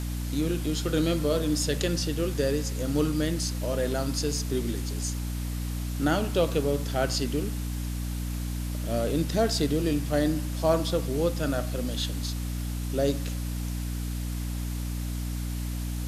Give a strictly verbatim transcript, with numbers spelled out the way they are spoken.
You, will, you should remember in second schedule there is emoluments or allowances privileges. Now we'll talk about third schedule. Uh, in third schedule you'll find forms of oath and affirmations like